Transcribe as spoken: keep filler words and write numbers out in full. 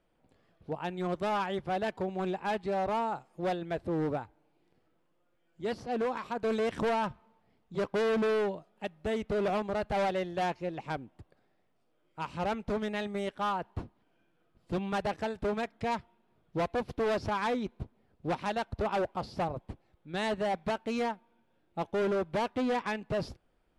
وأن يضاعف لكم الأجر والمثوبة. يسأل أحد الإخوة يقول: أديت العمرة ولله الحمد، أحرمت من الميقات ثم دخلت مكة وطفت وسعيت وحلقت أو قصرت، ماذا بقي؟ أقول: بقي أن